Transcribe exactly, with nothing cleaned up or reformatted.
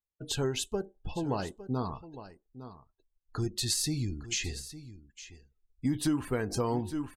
terse but polite nod. Good to see you, Chill. You too, Fantone.